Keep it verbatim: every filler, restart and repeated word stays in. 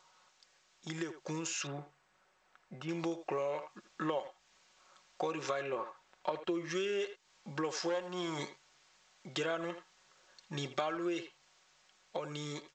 ilekusu dimboklɔ lɔ kɔrivai lɔ ɔtɔyue blɔfuɛ ni granu ni balue ɔni